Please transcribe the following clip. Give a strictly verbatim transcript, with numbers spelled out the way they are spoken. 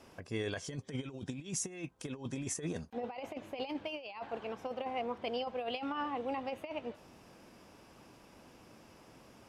a que la gente que lo utilice, que lo utilice bien. Me parece excelente idea, porque nosotros hemos tenido problemas algunas veces